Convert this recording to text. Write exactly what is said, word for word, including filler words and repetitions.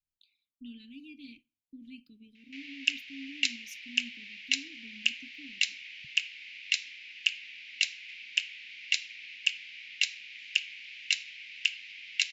Nolanahi ere, urriko bigarren hamabostaldian eskainiko ditugu behin betiko batzuk.